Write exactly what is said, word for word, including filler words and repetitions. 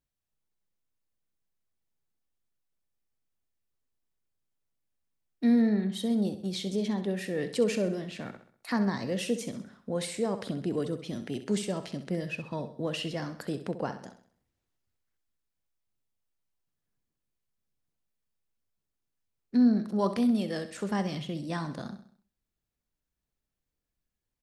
嗯，所以你你实际上就是就事儿论事儿，看哪一个事情我需要屏蔽我就屏蔽，不需要屏蔽的时候，我是这样可以不管的。嗯，我跟你的出发点是一样的。